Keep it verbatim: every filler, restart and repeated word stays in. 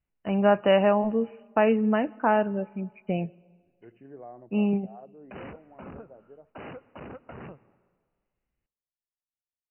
A Inglaterra é um dos países mais caros, assim, que tem. Eu tive lá ano E passado e é uma verdadeira festa.